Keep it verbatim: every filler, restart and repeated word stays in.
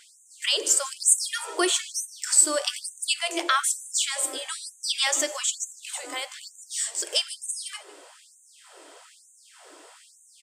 right? So you know questions, so এখানে ask questions, you know answer questions কিছু এখানে থাকে। So